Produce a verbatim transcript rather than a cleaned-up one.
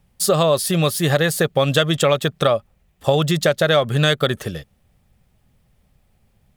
ଉଣେଇଶ ଶହ ଅଶୀ ମସିହାରେ ସେ ପଞ୍ଜାବୀ ଚଳଚ୍ଚିତ୍ର 'ଫୌଜୀ ଚାଚା'ରେ ଅଭିନୟ କରିଥିଲେ ।